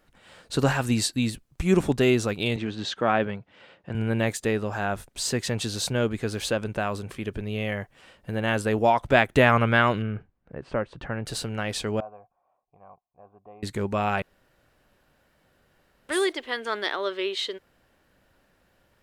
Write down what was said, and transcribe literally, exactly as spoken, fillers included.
So they'll have these these beautiful days like Angie was describing, and then the next day they'll have six inches of snow because they're seven thousand feet up in the air. And then as they walk back down a mountain, it starts to turn into some nicer weather, you know, as the days go by. It really depends on the elevation.